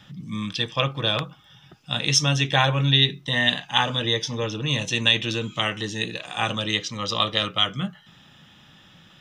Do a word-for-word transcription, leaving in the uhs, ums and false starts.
चाहिँ फरक कुरा हो यसमा चाहिँ कार्बनले त्यहाँ आरमा रिएक्सन गर्छ भने यहाँ चाहिँ नाइट्रोजन पार्टले चाहिँ आरमा रिएक्सन गर्छ अल्काइल पार्टमा